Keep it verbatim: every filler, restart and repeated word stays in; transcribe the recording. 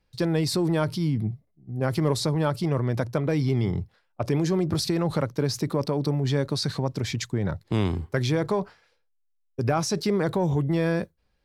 prostě nejsou v nějaký, v nějakém rozsahu nějaký normy, tak tam dají jiný. A ty můžou mít prostě jinou charakteristiku a to auto může jako se chovat trošičku jinak. Hmm. Takže jako dá se tím jako hodně